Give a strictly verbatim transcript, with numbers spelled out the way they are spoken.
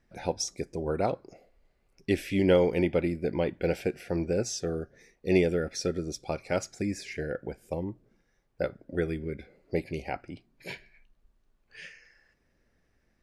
It helps get the word out. If you know anybody that might benefit from this or any other episode of this podcast, please share it with them. That really would make me happy.